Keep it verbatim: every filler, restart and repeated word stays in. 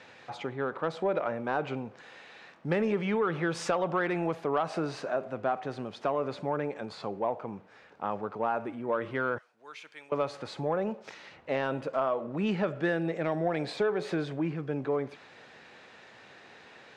Pastor here at Crestwood. I imagine many of you are here celebrating with the Russes at the baptism of Stella this morning, and so welcome. Uh, we're glad that you are here worshiping with us this morning. And uh, we have been, in our morning services, we have been going through